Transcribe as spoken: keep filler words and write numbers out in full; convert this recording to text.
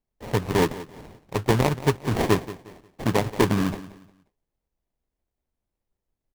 Hyfryd, a dyna'r cwestiwn sydd ar gyflym.